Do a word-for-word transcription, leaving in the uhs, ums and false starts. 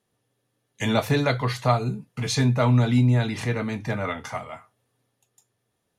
En la celda costal presenta una línea ligeramente anaranjada.